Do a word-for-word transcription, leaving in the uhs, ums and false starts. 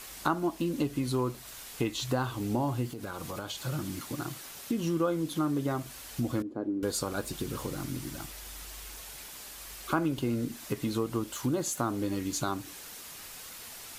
اما این اپیزود هجده ماهه که دربارش دارم میخونم. یه جورایی میتونم بگم مهمترین رسالتی که به خودم میدیدم. همین که این اپیزود رو تونستم بنویسم